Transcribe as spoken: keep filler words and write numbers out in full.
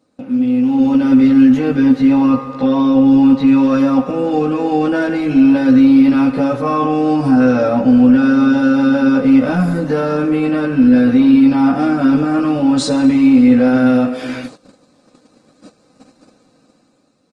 يؤمنون بالجبت والطاغوت ويقولون للذين كفروا هؤلاء أهدى من الذين آمنوا سبيلا